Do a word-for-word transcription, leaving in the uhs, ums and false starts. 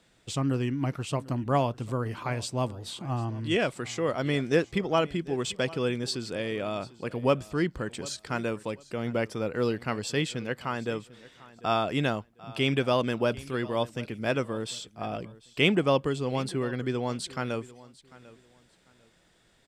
under the Microsoft umbrella at the very highest levels. Um, yeah, for sure. I mean, there, people, a lot of people were speculating this is a uh, like a Web three purchase, kind of like going back to that earlier conversation. They're kind of, uh, you know, game development, Web three, we're all thinking metaverse. Uh, game developers are the ones who are going to be the ones kind of